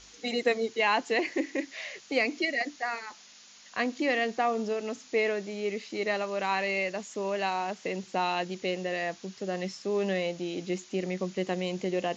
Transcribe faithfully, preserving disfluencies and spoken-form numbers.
Spirito mi piace. Sì, anch'io in realtà anch'io in realtà un giorno spero di riuscire a lavorare da sola senza dipendere appunto da nessuno e di gestirmi completamente gli orari